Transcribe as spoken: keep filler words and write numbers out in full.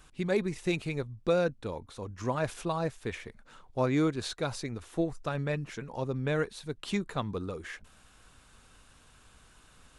He may be thinking of bird dogs or dry fly fishing while you are discussing the fourth dimension or the merits of a cucumber lotion.